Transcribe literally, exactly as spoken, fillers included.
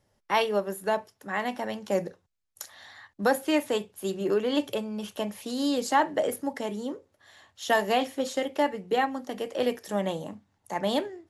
ايوه بالظبط، معانا كمان كده. بصي يا ستي، بيقولولك ان كان في شاب اسمه كريم شغال في شركة بتبيع منتجات إلكترونية. تمام.